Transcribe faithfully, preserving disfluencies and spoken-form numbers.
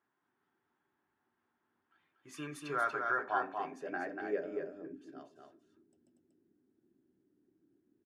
He seems to have a grip on things and idea of himself.